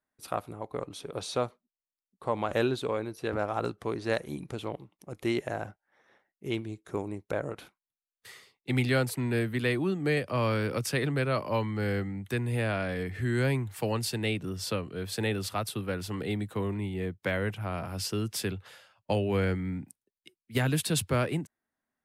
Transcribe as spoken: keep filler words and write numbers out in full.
træffe en afgørelse, og så kommer alles øjne til at være rettet på især én person, og det er Amy Coney Barrett. Emil Jørgensen, vi lagde ud med at, at tale med dig om øh, den her øh, høring foran senatet, som, øh, senatets retsudvalg, som Amy Coney Barrett har, har siddet til. Og øh, jeg har lyst til at spørge ind